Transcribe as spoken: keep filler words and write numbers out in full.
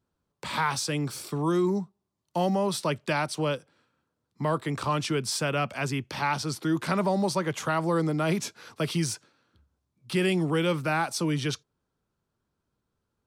passing through almost. Like that's what Mark and Khonshu had set up as he passes through, kind of almost like a traveler in the night. Like he's getting rid of that. So he's just